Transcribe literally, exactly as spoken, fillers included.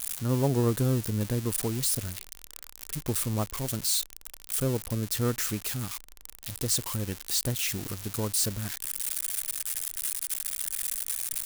No longer ago than the day before yesterday, people from my province fell upon the territory Ka and desecrated the statue of the god Sabbath.